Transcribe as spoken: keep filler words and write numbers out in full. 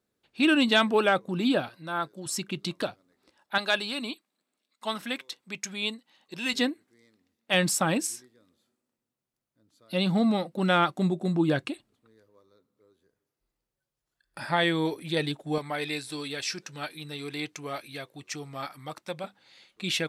hilo ni jambo la kulia na kusikitika. Angalieni conflict between religion and science, yani humo kuna kumbukumbu kumbu yake. Hayo yalikuwa maelezo ya shutuma inayoletwa ya kuchoma maktaba kisha